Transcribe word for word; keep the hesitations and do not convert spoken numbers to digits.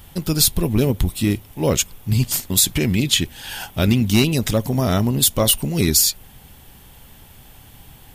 todo esse problema, porque, lógico, não se permite a ninguém entrar com uma arma num espaço como esse.